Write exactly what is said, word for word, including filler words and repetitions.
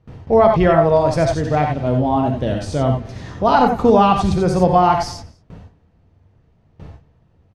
or up here on a little accessory bracket if I want it there. So a lot of cool options for this little box.